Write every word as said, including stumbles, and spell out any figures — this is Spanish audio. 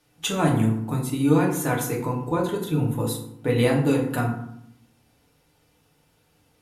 Dicho año consiguió alzarse con cuatro triunfos, peleando el campeonato.